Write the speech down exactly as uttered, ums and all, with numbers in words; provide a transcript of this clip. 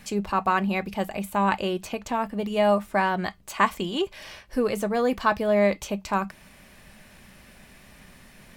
to pop on here because I saw a TikTok video from Teffy, who is a really popular TikTok